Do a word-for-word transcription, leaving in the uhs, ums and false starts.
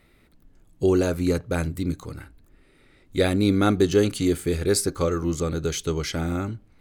اولویت بندی میکنن. یعنی من به جای اینکه یه فهرست کار روزانه داشته باشم،